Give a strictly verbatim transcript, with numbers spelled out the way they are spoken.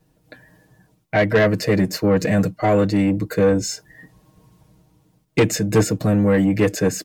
I gravitated towards anthropology because it's a discipline where you get to